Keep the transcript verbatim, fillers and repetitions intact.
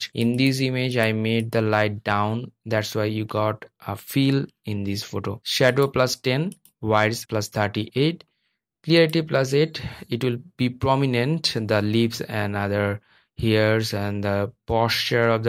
In this image, I made the light down. That's why you got a feel in this photo. Shadow plus ten, whites plus thirty-eight, clarity plus eight. It will be prominent, the lips and other hairs and the posture of the